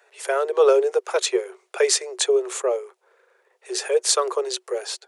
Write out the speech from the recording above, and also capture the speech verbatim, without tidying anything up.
He found him alone in the patio, pacing to and fro, his head sunk on his breast.